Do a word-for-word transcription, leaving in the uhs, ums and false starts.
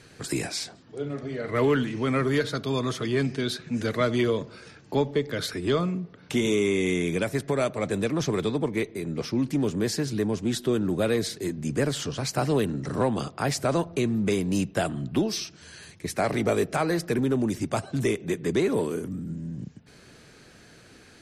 Buenos días. Buenos días, Raúl, y buenos días a todos los oyentes de Radio COPE Castellón. Que gracias por, por atendernos, sobre todo porque en los últimos meses le hemos visto en lugares eh, diversos. Ha estado en Roma, ha estado en Benitandús, que está arriba de Tales, término municipal de, de, de Veo.